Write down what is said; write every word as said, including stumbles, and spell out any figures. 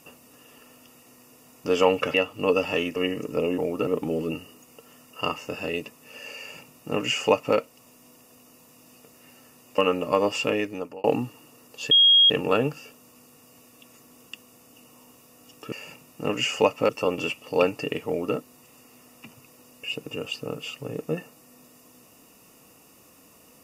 the zonker here, not the hide. Then we mould a bit more than half the hide. And I'll just flip it, run on the other side and the bottom, same length. And I'll just flip it, turns is plenty to hold it. Just adjust that slightly.